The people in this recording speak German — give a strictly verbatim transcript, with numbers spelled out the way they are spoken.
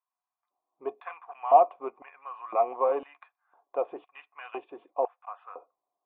Mit Tempomat wird mir immer so langweilig, dass ich nicht mehr richtig aufpasse.